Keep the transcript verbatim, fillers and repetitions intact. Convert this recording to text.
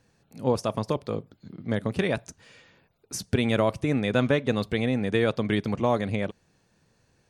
Och Staffanstorp då, mer konkret, springer rakt in i. Den väggen de springer in i, det är ju att de bryter mot lagen hela